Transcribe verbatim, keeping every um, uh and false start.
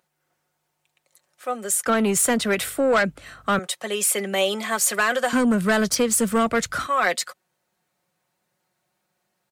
From the Sky News Centre at four, armed police in Maine have surrounded the home of relatives of Robert Card.